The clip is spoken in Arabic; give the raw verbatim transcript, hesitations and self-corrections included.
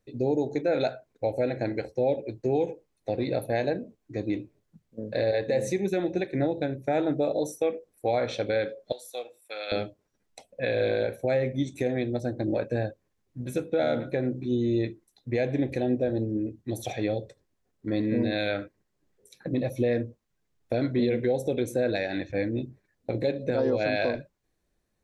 دوره وكده، لا هو فعلا كان بيختار الدور بطريقه فعلا جميله. مم. آه، مم. تاثيره زي ما قلت لك ان هو كان فعلا بقى اثر في وعي الشباب، اثر في آه، في وعي جيل كامل مثلا كان وقتها. بالذات بقى مم. كان بي بيقدم الكلام ده من مسرحيات، من مم. آه، من افلام، فاهم؟ بي- مم. بيوصل رساله يعني، فاهمني؟ فبجد ايوه هو فهمت قصدك.